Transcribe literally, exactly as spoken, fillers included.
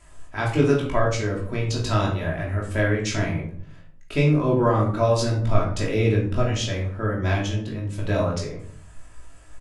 After the departure of Queen Titania and her fairy train, King Oberon calls in Puck to aid in punishing her imagined infidelity.